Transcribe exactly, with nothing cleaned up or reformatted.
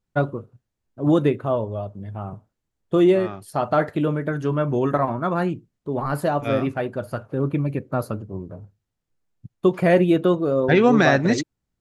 ठाकुर, वो देखा होगा आपने, हाँ। तो ये हाँ सात आठ किलोमीटर जो मैं बोल रहा हूँ ना भाई, तो वहां से आप हाँ। वेरीफाई कर सकते हो कि मैं कितना सच बोल रहा हूँ। तो खैर ये तो अ, भाई वो वो बात मैनेज रही।